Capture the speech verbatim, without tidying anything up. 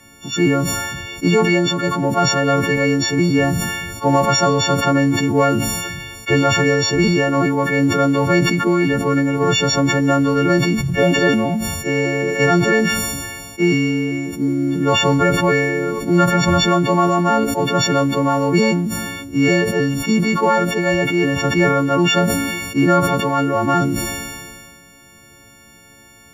Confío, y yo pienso que como pasa en la Ortega y en Sevilla, como ha pasado exactamente igual, en la feria de Sevilla, no igual que entran dos béticos y le ponen el broche a San Fernando del Betis, eran tres, ¿no? Eh, eran tres. Y los hombres, pues, unas personas se lo han tomado a mal, otras se lo han tomado bien, y es el típico arte que hay aquí en esta tierra andaluza, y no vamos a tomarlo a mal.